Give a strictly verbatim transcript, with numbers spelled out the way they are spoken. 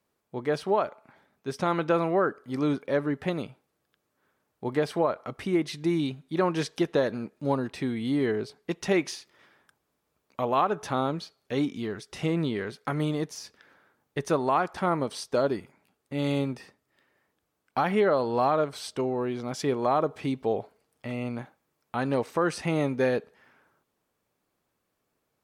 Well, guess what? This time it doesn't work. You lose every penny. Well, guess what? A P H D, you don't just get that in one or two years. It takes a lot of times eight years, ten years. I mean, it's it's a lifetime of study. And I hear a lot of stories and I see a lot of people, and I know firsthand that